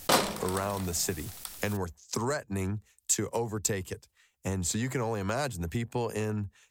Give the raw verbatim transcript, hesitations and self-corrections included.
around the city and were threatening to overtake it. And so you can only imagine the people in